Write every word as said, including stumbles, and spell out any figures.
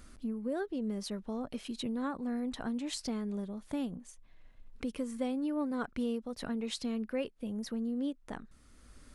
You will be miserable if you do not learn to understand little things, because then you will not be able to understand great things when you meet them.